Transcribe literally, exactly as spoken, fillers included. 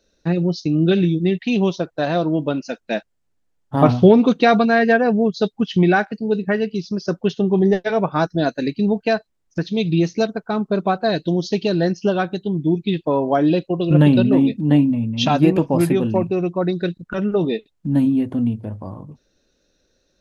है वो single unit ही हो सकता है और वो बन सकता है। और हाँ फोन को क्या बनाया जा रहा है, वो सब कुछ मिला के तुमको दिखाया जाए कि इसमें सब कुछ तुमको मिल जाएगा, वो हाथ में आता है, लेकिन वो क्या सच में एक डी एस एल आर का काम कर पाता है? तुम उससे क्या लेंस लगा के तुम दूर की वाइल्ड लाइफ फोटोग्राफी नहीं कर नहीं लोगे? नहीं नहीं नहीं, शादी ये में तो वीडियो पॉसिबल नहीं। फोटो रिकॉर्डिंग करके कर लोगे? नहीं, ये तो नहीं कर पाओगे।